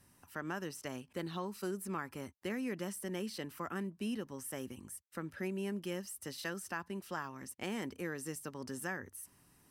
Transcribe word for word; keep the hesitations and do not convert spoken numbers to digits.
For Mother's Day, then Whole Foods Market. They're your destination for unbeatable savings, from premium gifts to show-stopping flowers and irresistible desserts.